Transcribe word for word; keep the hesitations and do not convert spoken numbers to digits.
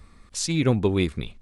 See you don't believe me.